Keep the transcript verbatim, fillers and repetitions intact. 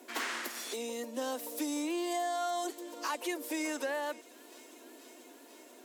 In the field, I can feel the